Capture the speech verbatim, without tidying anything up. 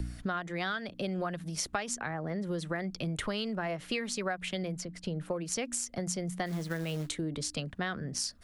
Madrian, in one of the Spice Islands, was rent in twain by a fierce eruption in sixteen forty-six, and since then has remained two distinct mountains.